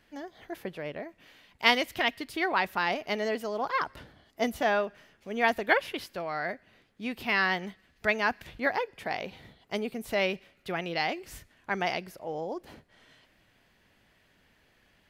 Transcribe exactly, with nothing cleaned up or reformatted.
the refrigerator, and it's connected to your Wi-Fi, and then there's a little app. And so when you're at the grocery store, you can bring up your egg tray, and you can say, do I need eggs? Are my eggs old?